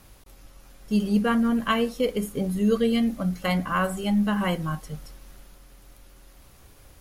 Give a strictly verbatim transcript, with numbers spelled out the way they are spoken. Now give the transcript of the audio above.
Die Libanon-Eiche ist in Syrien und Kleinasien beheimatet.